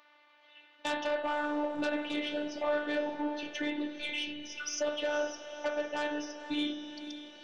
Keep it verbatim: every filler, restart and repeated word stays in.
Antiviral medications are available to treat infections such as hepatitis B.